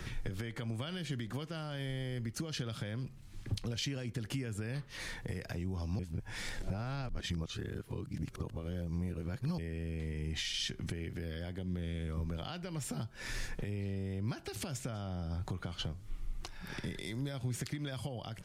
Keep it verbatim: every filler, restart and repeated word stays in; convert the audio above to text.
וכמובן שבעקבות הביצוע שלכם לשיר האיטלקי הזה היו המון אה, בשימות שפוגי נקטור ברעי מירי והקנו והיה גם אומר אדם עשה. מה תפס כל כך שם? אם אנחנו מסתכלים לאחור, אקט